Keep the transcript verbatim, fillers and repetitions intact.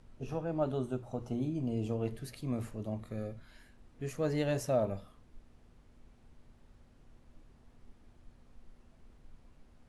J'aurai ma dose de protéines et j'aurai tout ce qu'il me faut. Donc, euh, je choisirai ça alors.